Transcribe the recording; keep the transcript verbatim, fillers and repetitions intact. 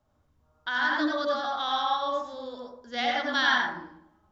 and what of that man?